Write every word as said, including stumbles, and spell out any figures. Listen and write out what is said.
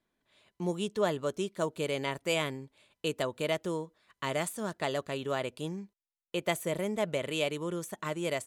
Mugitu albotik aukeren artean, eta aukeratu arazoak alokairuarekin, eta zerrenda berriari buruz adieraz